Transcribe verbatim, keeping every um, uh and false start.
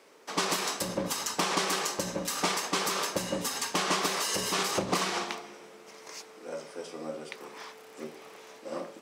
That's the first one I just put. No?